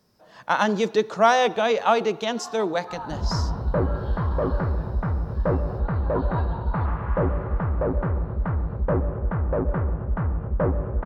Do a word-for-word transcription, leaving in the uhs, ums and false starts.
And you've to cry out against their wickedness.